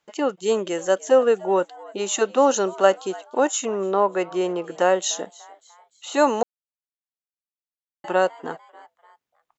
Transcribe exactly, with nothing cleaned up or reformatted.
Платил деньги за целый год и еще должен платить очень много денег дальше. Все можно обратно.